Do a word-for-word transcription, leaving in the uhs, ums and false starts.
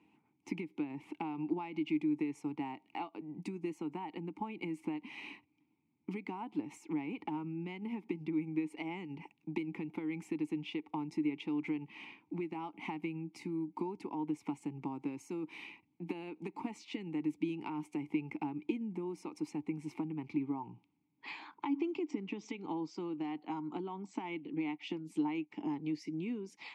to give birth? Um, why did you do this or that? Uh, do this or that? And the point is that regardless, right, um, men have been doing this and been conferring citizenship onto their children without having to go to all this fuss and bother. So the the question that is being asked, I think, um, in those sorts of settings is fundamentally wrong. I think it's interesting also that um, alongside reactions like uh, Newsy News,